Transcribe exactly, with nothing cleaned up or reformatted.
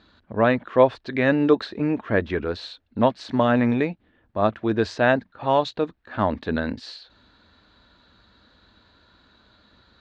Ryecroft again looks incredulous, not smilingly, but with a sad cast of countenance.